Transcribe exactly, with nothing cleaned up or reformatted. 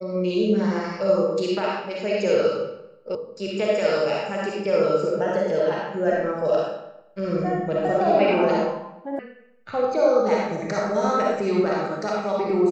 ตรงนี้มาเออกิฟอะไม่ค่อยเจอเออกิฟจะเจอแบบถ้ากิฟเจอส่วนมากจะเจอผ่านเพื่อนมากกว่าอืมเหมือนคนก็เจอที่ไปดูแลวมันเขาเจอแบบเหมือนกับว่าแบบฟิลแบบเหมือนกับพอไปดู